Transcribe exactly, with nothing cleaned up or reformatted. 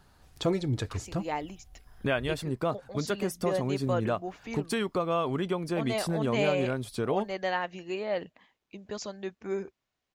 정의진 문자캐스터. 네, 안녕하십니까. 문자캐스터 정의진입니다. 국제유가가 우리 경제에 미치는 영향이라는 주제로